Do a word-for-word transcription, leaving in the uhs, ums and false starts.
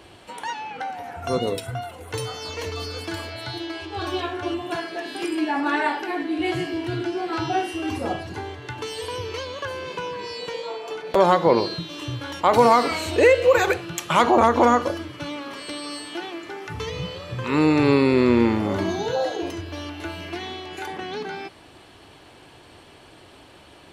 হা করো হা করো হা এই পড়ে যাবে হা করো হা করো হা করো